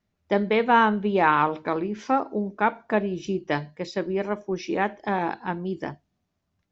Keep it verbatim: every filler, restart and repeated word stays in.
També va enviar al califa un cap kharigita que s'havia refugiat a Amida.